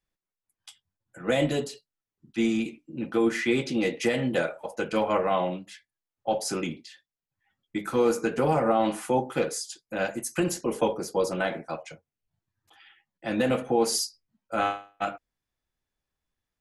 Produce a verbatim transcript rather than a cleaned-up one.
rendered the negotiating agenda of the Doha Round obsolete, because the Doha Round focused, uh, its principal focus was on agriculture. And then, of course, uh,